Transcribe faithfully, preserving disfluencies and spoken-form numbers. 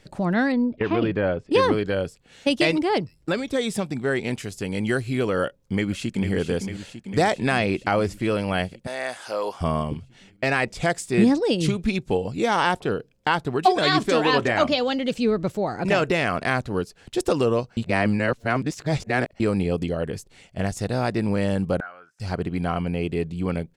corner. And It hey, really does. Yeah, it really does. They getting and good. Let me tell you something very interesting. And your healer, maybe she can maybe hear she this. Can, maybe she can, that maybe night, she can, I was feeling like, eh, ho-hum. And I texted really? two people. Yeah, after afterwards. You oh, know, after, you feel a little after. down. Okay, I wondered if you were before. Okay. No, down afterwards. Just a little. I never found this guy down at O'Neill, the artist. And I said, oh, I didn't win, but I was happy to be nominated. You want to